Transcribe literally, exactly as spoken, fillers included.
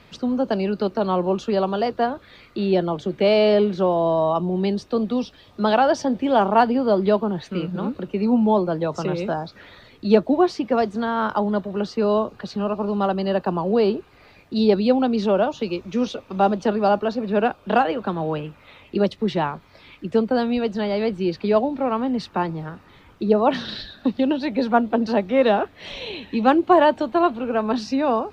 costum de tenir-ho tot en el bolso i a la maleta, i en els hotels o en moments tontos m'agrada sentir la ràdio del lloc on estic, no? Perquè diu molt del lloc on estàs. I a Cuba sí que vaig anar a una població que, si no recordo malament, era Camagüey, i hi havia una emissora, o sigui, just vaig arribar a la plaça i vaig veure Ràdio Camagüey, i vaig pujar. I tonta de mi vaig anar allà i vaig dir, és que jo hago un programa en Espanya. I llavors, jo no sé què es van pensar que era, i van parar tota la programació